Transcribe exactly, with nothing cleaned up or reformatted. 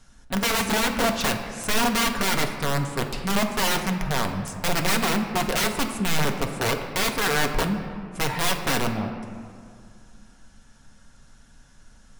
And there was a local check, sold by Cardistone for ten thousand pounds, and another, with Elphick's name at the foot, also open, for half that amount.